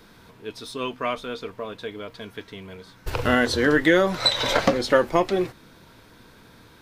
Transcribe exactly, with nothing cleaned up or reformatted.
It's a slow process. It'll probably take about ten to fifteen minutes. Alright, so here we go. I'm going to start pumping.